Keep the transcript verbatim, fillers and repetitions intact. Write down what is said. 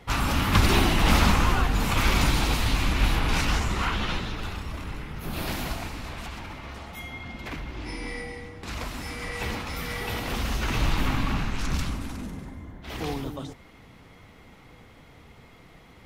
All of us.